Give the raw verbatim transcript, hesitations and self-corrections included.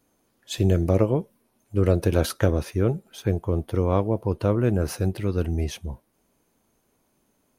Sin embargo, durante la excavación se encontró agua potable en el centro del mismo.